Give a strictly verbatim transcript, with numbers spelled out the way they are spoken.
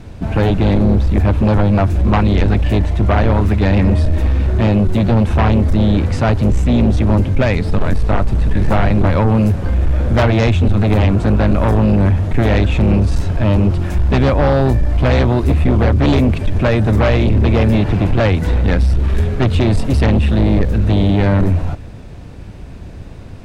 Play games, you have never enough money as a kid to buy all the games, and you don't find the exciting themes you want to play. So I started to design my own variations of the games and then own uh, creations, and they were all playable if you were willing to play the way the game needed to be played, yes, which is essentially the um,